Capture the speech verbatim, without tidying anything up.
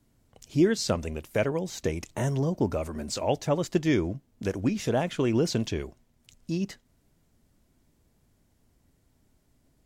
Here's something that federal, state, and local governments all tell us to do that we should actually listen to. Eat